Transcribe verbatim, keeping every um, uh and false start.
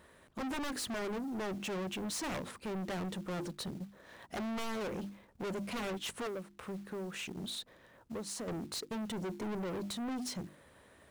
On the next morning, Lord George himself came down to Brotherton, and Mary, with a carriage full of precautions, was sent into the deanery to meet him.